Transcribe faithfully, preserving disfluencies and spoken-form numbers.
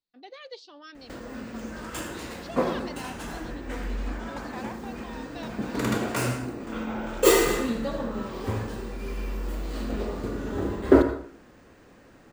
به درد شما هم نمی‌خوره. شما هم به درد من نمی‌خوری. دو طرفتون بخورید.